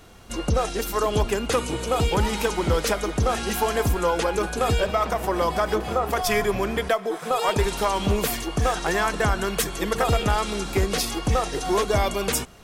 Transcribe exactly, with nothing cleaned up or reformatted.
If you don't walk into only cable or chat, if only full of well, a back full of gado, Pachiri Mundi double, or the car move. I am down until Imaka Nam Kenji, the poor government.